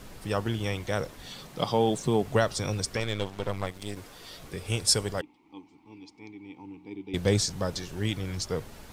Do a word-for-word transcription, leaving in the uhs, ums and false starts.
Y'all really ain't got it. The whole full grasp and understanding of it, but I'm like getting the hints of it, like of understanding it on a day-to-day basis by just reading and stuff.